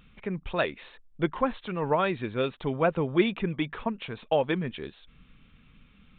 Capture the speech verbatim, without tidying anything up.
Second place, the question arises as to whether we can be conscious of images.